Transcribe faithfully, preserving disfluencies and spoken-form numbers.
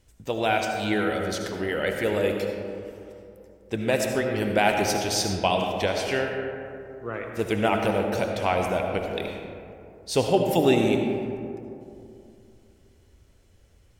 the last year of his career. I feel like the Mets bringing him back is such a symbolic gesture, right, that they're not going to cut ties that quickly. So hopefully